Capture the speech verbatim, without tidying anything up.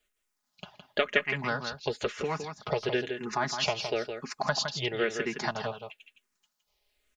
Doctor Englert was the fourth president and vice-chancellor of Quest University, Canada.